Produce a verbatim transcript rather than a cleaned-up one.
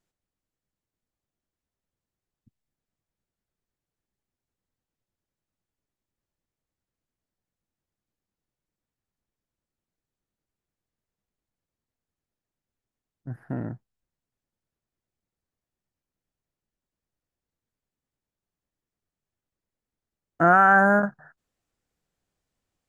Ujú. Ah,